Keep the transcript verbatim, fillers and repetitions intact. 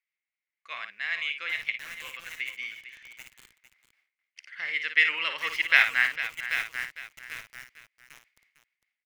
ก่อนหน้านี้ก็ยังเห็นทำตัวปกติดีใครจะไปรู้หรอว่าเขาคิดแบบนั้นแบบนั้น